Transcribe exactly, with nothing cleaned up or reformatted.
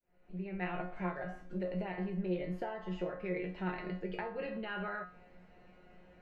the amount of progress th- that he's made in such a short period of time. It's like I would have never